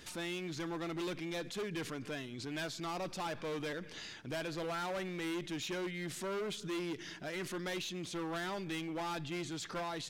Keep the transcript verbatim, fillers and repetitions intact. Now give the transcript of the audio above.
things, then we're going to be looking at two different things, and that's not a typo there. That is allowing me to show you first the uh, information surrounding why Jesus Christ